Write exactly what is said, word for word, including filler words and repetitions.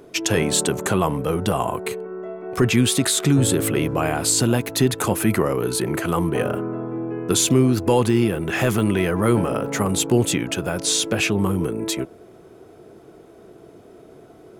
taste of Colombo Dark, produced exclusively by our selected coffee growers in Colombia. The smooth body and heavenly aroma transport you to that special moment. You